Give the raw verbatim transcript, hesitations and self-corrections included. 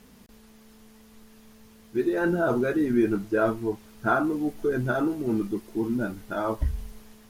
Biriya ntabwo ari ibintu bya vuba, nta n'ubukwe, nta n'umuntu dukundana, ntawe.